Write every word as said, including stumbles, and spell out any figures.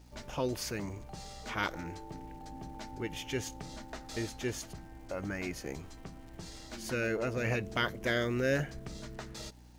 pulsing pattern, which just is just amazing. So as I head back down there,